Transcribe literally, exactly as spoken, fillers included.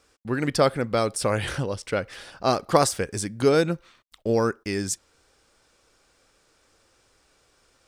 we're going to be talking about, sorry, I lost track. Uh, CrossFit. Is it good or is